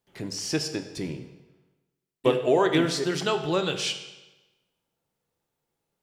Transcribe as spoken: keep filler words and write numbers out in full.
consistent team. But yeah, Oregon... There's, there's no blemish.